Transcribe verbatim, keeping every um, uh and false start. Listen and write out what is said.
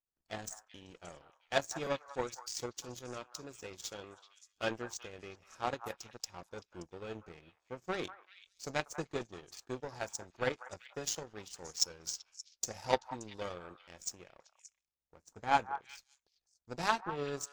S E O. S E O, of course, search engine optimization, understanding how to get to the top of Google and Bing for free. So that's the good news. Google has some great official resources to help you learn S E O. What's the bad news? The bad news